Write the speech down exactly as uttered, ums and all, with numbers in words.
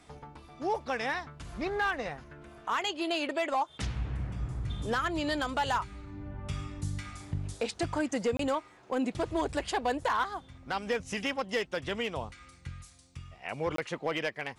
ಹೂ ಕಣೆ, ನಿನ್ನಾಣೆ. ಆಣೆಗಿಣೆ ಇಡ್ಬೇಡ್ವೋ, ನಾನ್ ನಿನ್ನ ನಂಬಲ್ಲ. ಎಷ್ಟಕ್ಕೋಯ್ತು ಜಮೀನು? ಒಂದ್ ಇಪ್ಪತ್ ಮೂವತ್ ಲಕ್ಷ ಬಂತಾ? ನಮ್ದೇನ್ ಸಿಟಿ ಮಧ್ಯೆ ಇತ್ತ ಜಮೀನು? ಮೂರ್ ಲಕ್ಷಕ್ಕೆ ಹೋಗಿದೆ ಕಣೆ.